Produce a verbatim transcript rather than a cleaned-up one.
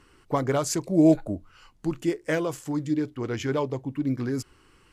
com a Grácia Cuoco, porque ela foi diretora-geral da cultura inglesa